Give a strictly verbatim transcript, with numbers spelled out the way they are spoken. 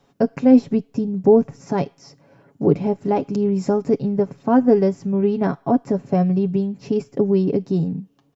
A clash between both sides would have likely resulted in the fatherless Marina otter family being chased away again